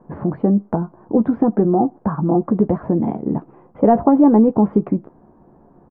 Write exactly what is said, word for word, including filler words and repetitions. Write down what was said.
ne fonctionne pas, ou tout simplement par manque de personnel. C'est la troisième année consécutive